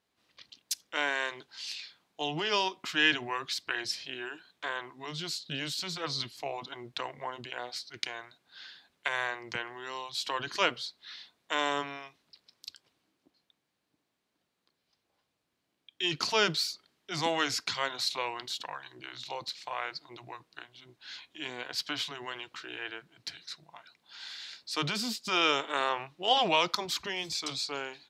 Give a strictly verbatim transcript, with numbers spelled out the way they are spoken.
And well, we'll create a workspace here, and we'll just use this as a default and don't want to be asked again. And then we'll start Eclipse. Um, Eclipse is always kind of slow in starting. There's lots of files on the workbench, and yeah, especially when you create it, it takes a while. So this is the um, well, a welcome screen, so to say.